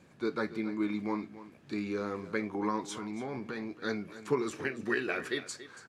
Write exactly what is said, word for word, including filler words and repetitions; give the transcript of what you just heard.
that they didn't really want the um, Bengal Lancer anymore, and, ben and Fuller's went, we'll have it,